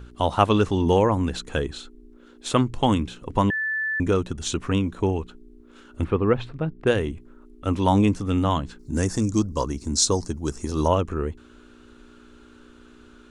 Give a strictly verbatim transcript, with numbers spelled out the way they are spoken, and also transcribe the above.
I'll have a little law on this case. Some point upon go to the Supreme Court, and for the rest of that day and long into the night, Nathan Goodbody consulted with his library.